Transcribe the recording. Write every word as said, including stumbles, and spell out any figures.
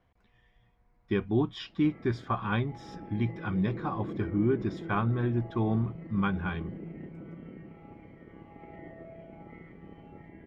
Der Bootssteg des Vereins liegt am Neckar auf der Höhe des Fernmeldeturm Mannheim.